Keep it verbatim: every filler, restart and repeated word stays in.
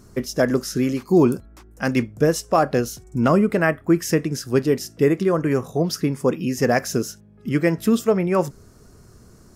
It's that looks really cool. And the best part is, now you can add quick settings widgets directly onto your home screen for easier access. You can choose from any of